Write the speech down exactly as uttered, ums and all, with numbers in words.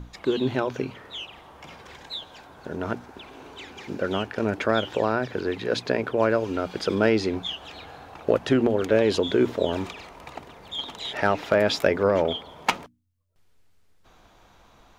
It's good and healthy. They're not they're not gonna try to fly because they just ain't quite old enough. It's amazing what two more days will do for them, how fast they grow.